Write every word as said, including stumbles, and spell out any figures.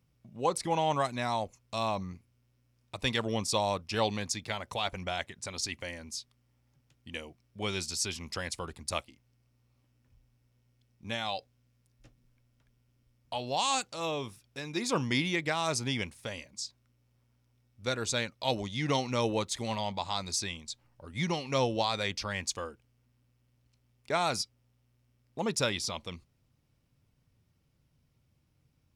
what's going on right now, um, I think everyone saw Gerald Mincey kind of clapping back at Tennessee fans, you know, with his decision to transfer to Kentucky. Now, a lot of, and these are media guys and even fans that are saying, oh, well, you don't know what's going on behind the scenes, or you don't know why they transferred. Guys, let me tell you something.